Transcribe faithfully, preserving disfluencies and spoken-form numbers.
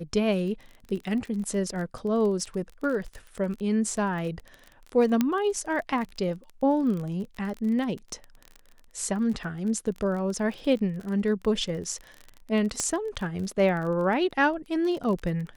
day, the entrances are closed with earth from inside, for the mice are active only at night. Sometimes the burrows are hidden under bushes, and sometimes they are right out in the open,